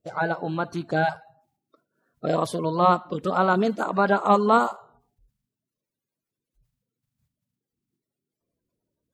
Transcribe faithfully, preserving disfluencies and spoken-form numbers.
ala ummatika. Wahai Rasulullah, berdoalah minta kepada Allah